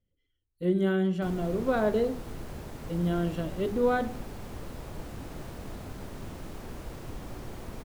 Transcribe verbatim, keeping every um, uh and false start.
Enyanja na Rubare, enyanja Edward.